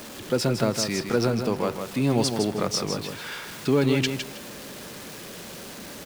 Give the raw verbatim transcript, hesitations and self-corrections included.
prezentácie, prezentovať, tímovo spolupracovať. Tu je niečo,